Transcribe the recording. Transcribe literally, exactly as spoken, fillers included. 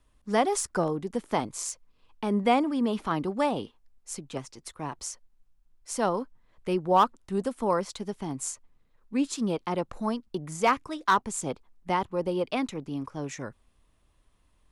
"Let us go to the fence, and then we may find a way," suggested Scraps. So they walked through the forest to the fence, reaching it at a point exactly opposite that where they had entered the enclosure.